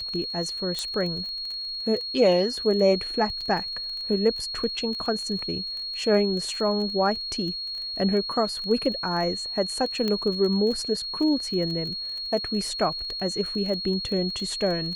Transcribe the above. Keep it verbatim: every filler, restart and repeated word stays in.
softly as for a spring. Her ears were laid flat back, her lips twitching constantly, showing the strong white teeth, and her cross, wicked eyes had such a look of remorseless cruelty in them that we stopped as if we had been turned to stone.